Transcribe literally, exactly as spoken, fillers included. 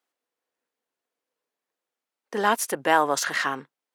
De laatste bijl was gegaan.